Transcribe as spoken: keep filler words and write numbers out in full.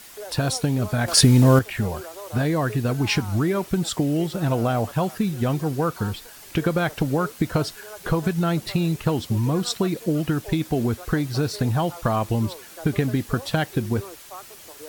testing a vaccine or a cure. They argue that we should reopen schools and allow healthy younger workers to go back to work because COVID nineteen kills mostly older people with pre-existing health problems who can be protected with